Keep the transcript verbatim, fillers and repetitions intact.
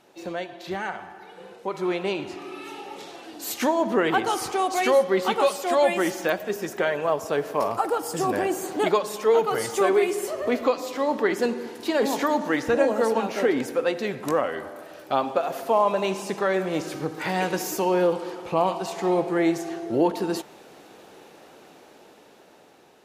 To make jam, what do we need? Strawberries. I got strawberries. Strawberries. You've got, got strawberries. strawberries, Steph. This is going well so far. I got strawberries. You've got strawberries. Got strawberries. So we, we've got strawberries. And do you know, oh. strawberries, they don't oh, grow on trees, good. but they do grow. Um, but a farmer needs to grow them. He needs to prepare the soil, plant the strawberries, water the